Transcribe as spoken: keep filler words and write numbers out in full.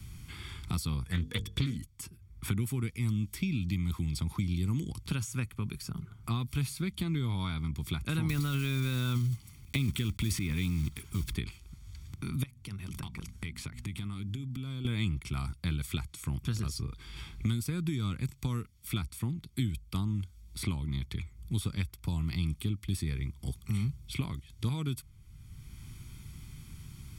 Alltså en, ett plit. För då får du en till dimension som skiljer dem åt. Pressväck på byxan. Ja, pressväck kan du ju ha även på flat front. Eller menar du... Eh... Enkel plissering upp till. Väcken helt enkelt. Ja, exakt. Det kan ha dubbla eller enkla eller flat front. Precis. Alltså. Men säg att du gör ett par flat front utan slag ner till. Och så ett par med enkel plissering och mm. slag. Då har du ett